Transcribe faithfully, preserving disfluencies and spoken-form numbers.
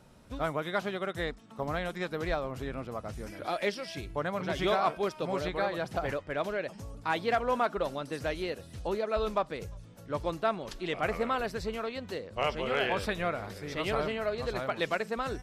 No, en cualquier caso, yo creo que, como no hay noticias, deberíamos irnos de vacaciones. Eso sí. Ponemos o sea, música, yo apuesto música por, y ya está. Pero, pero vamos a ver. Ayer habló Macron, o antes de ayer. Hoy ha hablado Mbappé. Lo contamos. ¿Y le parece mal a este señor oyente? Ah, o señora, pues, o señora. Sí, señor no o señora oyente, no ¿le parece mal?